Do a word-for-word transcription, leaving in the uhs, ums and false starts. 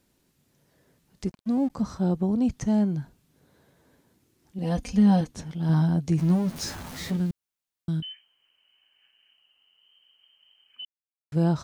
תיתנו ככה, בואו ניתן לאט לאט לעדינות של ואח